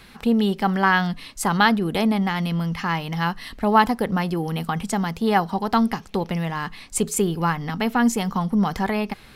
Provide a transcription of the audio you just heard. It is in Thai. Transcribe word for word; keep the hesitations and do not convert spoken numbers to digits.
ที่มีกำลังสามารถอยู่ได้นานๆในเมืองไทยนะคะเพราะว่าถ้าเกิดมาอยู่เนี่ยก่อนที่จะมาเที่ยวเขาก็ต้องกักตัวเป็นเวลาสิบสี่วันนะไปฟังเสียงของคุณหมอทะเรศ